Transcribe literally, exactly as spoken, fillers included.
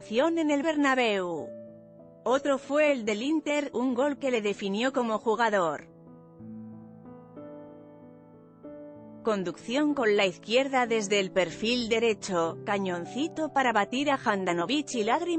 en el Bernabéu. Otro fue el del Inter, un gol que le definió como jugador. Conducción con la izquierda desde el perfil derecho, cañoncito para batir a Handanovic y lágrimas.